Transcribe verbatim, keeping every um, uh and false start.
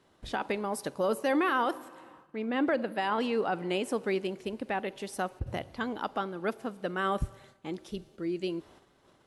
shopping malls to close their mouth. Remember the value of nasal breathing. Think about it yourself. Put that tongue up on the roof of the mouth and keep breathing.